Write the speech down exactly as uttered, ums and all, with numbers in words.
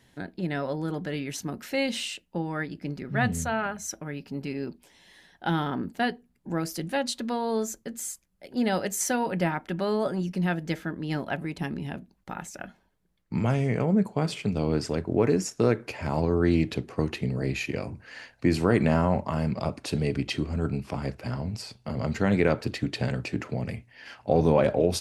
you know, a little bit of your smoked fish, or you can do red mm. sauce, or you can do um, ve- roasted vegetables. It's, you know, it's so adaptable, and you can have a different meal every time you have pasta. My only question though is like, what is the calorie to protein ratio? Because right now I'm up to maybe two hundred five pounds. Um, I'm trying to get up to two ten or two twenty. Although I also